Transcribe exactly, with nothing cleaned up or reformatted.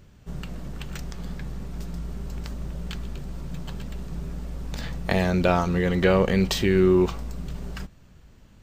And um, you're going to go into